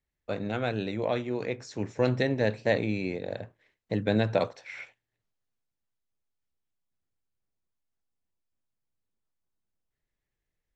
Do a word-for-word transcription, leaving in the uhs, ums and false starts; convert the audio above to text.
وإنما اليو أي يو إكس والفرونت إند هتلاقي آه، البنات أكتر.